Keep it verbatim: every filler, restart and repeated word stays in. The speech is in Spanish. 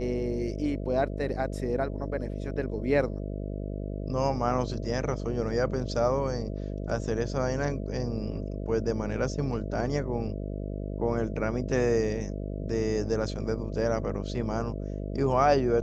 eh, y pueda acceder a algunos beneficios del gobierno. No, mano, si tienes razón, yo no había pensado en hacer esa vaina en, en, pues de manera simultánea con, con el trámite de, de, de la acción de tutela, pero sí, mano, hijo, ay, yo